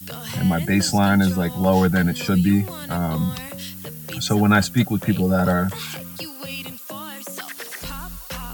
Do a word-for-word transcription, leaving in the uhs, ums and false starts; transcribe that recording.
and my baseline is like lower than it should be. Um, so when I speak with people that are